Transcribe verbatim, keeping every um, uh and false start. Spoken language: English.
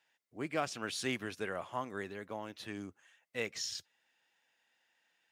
We got some receivers that are hungry. They're going to expect